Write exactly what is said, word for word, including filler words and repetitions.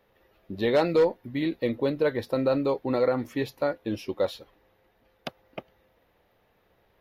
Llegando, Bill encuentra que están dando una gran fiesta en su casa.